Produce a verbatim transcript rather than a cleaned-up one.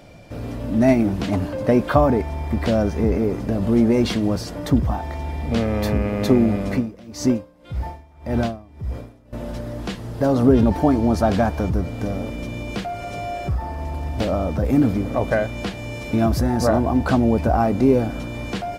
name, and they caught it because it, it, the abbreviation was Tupac, mm. two P A C, and uh, that was the original point. Once I got the the the, the, uh, the interview, okay, you know what I'm saying. So right. I'm, I'm coming with the idea,